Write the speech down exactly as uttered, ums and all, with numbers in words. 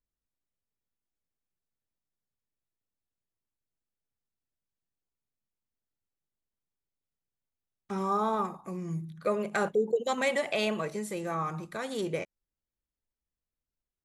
Ờ, ừm, công, ờ, tôi cũng có mấy đứa em ở trên Sài Gòn thì có gì để